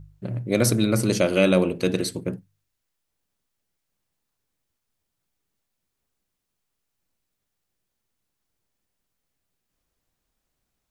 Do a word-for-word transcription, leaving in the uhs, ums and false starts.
يناسب للناس اللي شغالة واللي بتدرس وكده.